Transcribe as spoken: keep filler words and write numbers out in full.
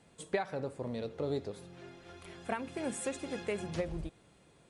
успяха да формират правителство. В рамките на същите тези две години